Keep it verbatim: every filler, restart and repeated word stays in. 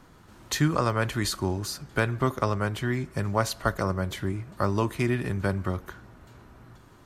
Two elementary schools, Benbrook Elementary and West Park Elementary, are located in Benbrook.